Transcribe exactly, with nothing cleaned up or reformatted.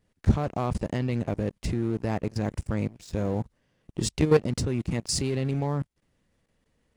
cut off the ending of it to that exact frame. So just do it until you can't see it anymore.